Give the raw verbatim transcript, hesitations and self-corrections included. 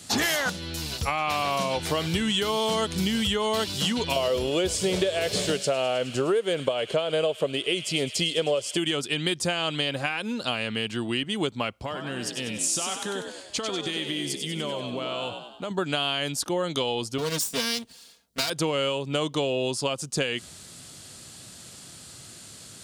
Oh, from New York, New York, you are listening to Extra Time, driven by Continental from the A T and T M L S studios in Midtown Manhattan. I am Andrew Wiebe with my partners in soccer, Charlie Davies, you know him well, number nine, scoring goals, doing his thing. Matt Doyle, no goals, lots of take.